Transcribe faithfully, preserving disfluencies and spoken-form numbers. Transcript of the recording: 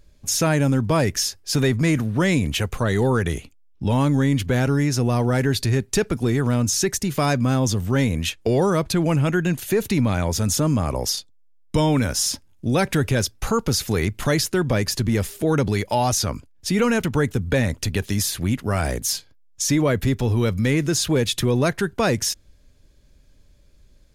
outside on their bikes, so they've made range a priority. Long-range batteries allow riders to hit typically around sixty-five miles of range or up to one hundred fifty miles on some models. Bonus, Lectric has purposefully priced their bikes to be affordably awesome, so you don't have to break the bank to get these sweet rides. See why people who have made the switch to electric bikes